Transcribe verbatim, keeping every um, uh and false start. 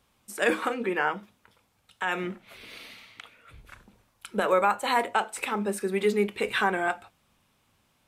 So hungry now. Um, but we're about to head up to campus because we just need to pick Hannah up.